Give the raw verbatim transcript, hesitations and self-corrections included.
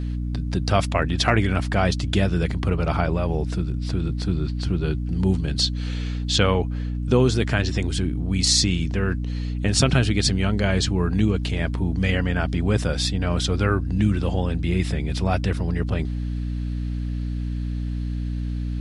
the, the tough part. It's hard to get enough guys together that can put them at a high level through the through the through the through the movements. So those are the kinds of things we see. There, and sometimes we get some young guys who are new at camp who may or may not be with us. You know, so they're new to the whole N B A thing. It's a lot different when you're playing